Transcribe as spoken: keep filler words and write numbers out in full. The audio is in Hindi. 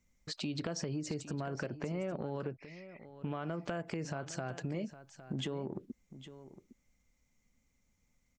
उस चीज़ का सही से इस्तेमाल करते हैं और मानवता के साथ साथ में जो